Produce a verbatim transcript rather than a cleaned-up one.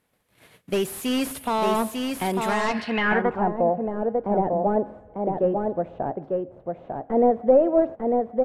They seized Paul they seized and Paul dragged him out of the temple, him out of the temple and at once and the, at gates once were shut. the gates were shut. And as they were, and as they